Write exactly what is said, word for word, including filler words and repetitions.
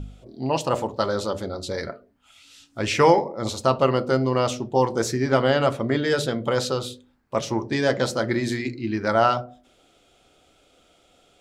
nostra fortalesa financera. Això ens està permetent donar suport decididament a famílies i empreses per sortir d'aquesta crisi i liderar